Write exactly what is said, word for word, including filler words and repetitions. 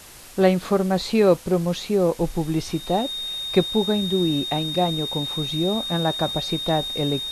La informació, promoció o publicitat que puga induir a engany o confusió en la capacitat electoral